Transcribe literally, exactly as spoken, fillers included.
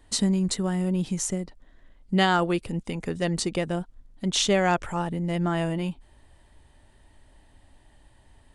Turning to Ione, he said, "Now we can think of them together and share our pride in them, Ione."